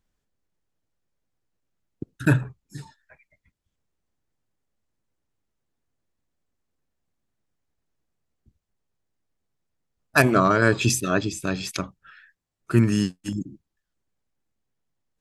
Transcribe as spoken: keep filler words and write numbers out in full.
Eh no, eh, ci sta, ci sta, ci sta. Quindi